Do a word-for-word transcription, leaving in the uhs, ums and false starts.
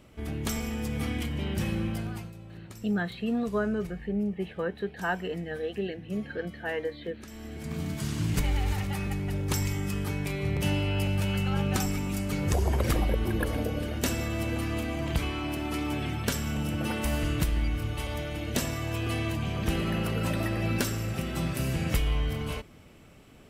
Die Maschinenräume befinden sich heutzutage in der Regel im hinteren Teil des Schiffs.